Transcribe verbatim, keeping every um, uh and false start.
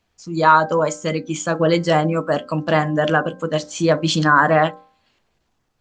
studiato, essere chissà quale genio per comprenderla, per potersi avvicinare